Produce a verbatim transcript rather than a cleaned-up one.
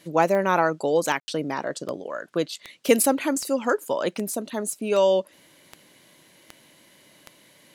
whether or not our goals actually matter to the Lord, which can sometimes feel hurtful. It can sometimes feel